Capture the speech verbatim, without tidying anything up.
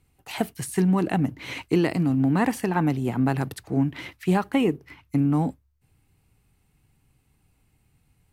حفظ السلم والأمن، إلا أنه الممارسة العملية عمالها بتكون فيها قيد، أنه